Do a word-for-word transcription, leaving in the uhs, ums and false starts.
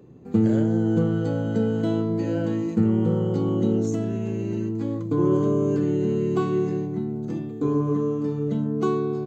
Cambia i nostri cuori, tu cuore.